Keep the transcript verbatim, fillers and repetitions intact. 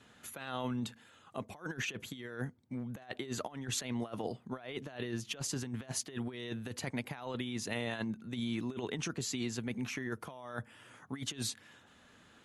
found a partnership here that is on your same level, right? That is just as invested with the technicalities and the little intricacies of making sure your car reaches